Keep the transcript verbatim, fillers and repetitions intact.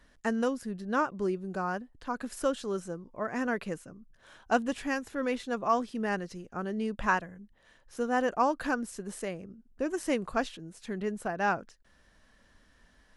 And those who do not believe in God talk of socialism or anarchism, of the transformation of all humanity on a new pattern, so that it all comes to the same. They're the same questions turned inside out.